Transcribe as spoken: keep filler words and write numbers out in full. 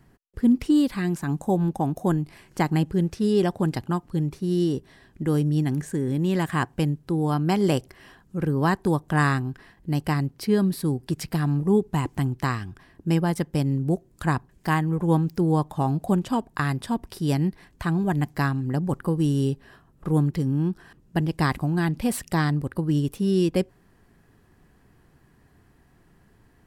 พื้นที่ทางสังคมของคนจากในพื้นที่และคนจากนอกพื้นที่โดยมีหนังสือนี่แหละค่ะเป็นตัวแม่เหล็กหรือว่าตัวกลางในการเชื่อมสู่กิจกรรมรูปแบบต่างๆไม่ว่าจะเป็นบุ๊กคลับการรวมตัวของคนชอบอ่านชอบเขียนทั้งวรรณกรรมและบทกวีรวมถึงบรรยากาศของงานเทศกาลบทกวีที่ได้